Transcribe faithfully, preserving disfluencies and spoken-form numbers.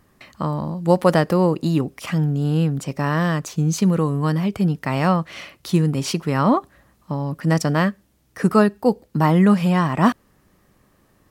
어, 무엇보다도 이옥향님 제가 진심으로 응원할 테니까요. 기운 내시고요. 어, 그나저나 그걸 꼭 말로 해야 알아?